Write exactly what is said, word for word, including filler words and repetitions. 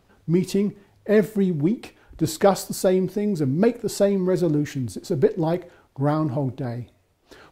meeting every week, discuss the same things and make the same resolutions. It's a bit like Groundhog Day.